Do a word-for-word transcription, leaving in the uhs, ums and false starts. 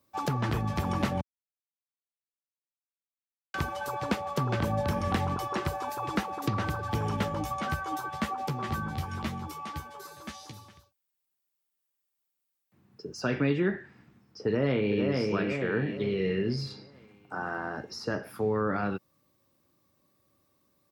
To the Psych Major. Today's Today, lecture is uh, set for uh,